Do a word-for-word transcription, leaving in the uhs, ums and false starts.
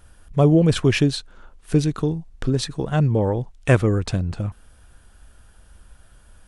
My warmest wishes, physical, political and moral, ever attend her.